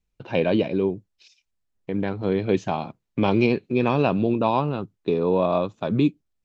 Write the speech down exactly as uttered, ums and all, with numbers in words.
thầy đã dạy luôn. Em đang hơi hơi sợ, mà nghe nghe nói là môn đó là kiểu ờ, phải biết